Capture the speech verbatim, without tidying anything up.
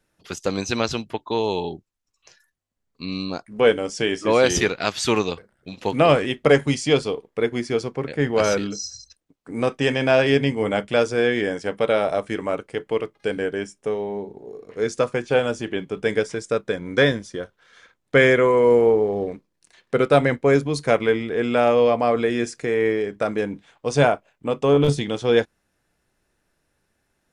pues también se me hace un poco, mm, Bueno, sí, lo sí, voy a decir, sí. absurdo, un poco. No, y prejuicioso, prejuicioso Eh, porque Así igual es. no tiene nadie ninguna clase de evidencia para afirmar que por tener esto, esta fecha de nacimiento tengas esta tendencia. Pero, pero también puedes buscarle el, el lado amable y es que también, o sea, no todos los signos zodiacales